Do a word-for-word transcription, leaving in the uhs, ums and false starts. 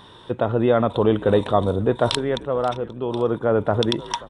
தகுதியான தொழில் கிடைக்காமல் இருந்து தகுதியற்றவராக இருந்து ஒருவருக்கு அது தகுதி